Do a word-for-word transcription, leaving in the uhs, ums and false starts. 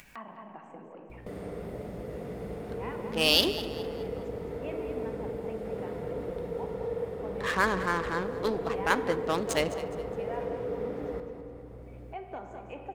Ok. Ajá, ajá, ajá. Uh, bastante entonces.